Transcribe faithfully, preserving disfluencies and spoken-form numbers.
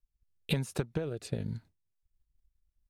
instability,